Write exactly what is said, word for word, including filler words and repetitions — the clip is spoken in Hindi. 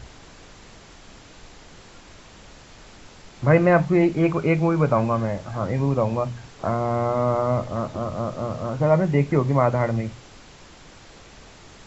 भाई मैं आपको एक एक, एक मूवी बताऊंगा मैं, हाँ एक मूवी बताऊंगा। आ, आ, आ, आ, आ, आ, शायद आपने देखी होगी, माधाड़ में।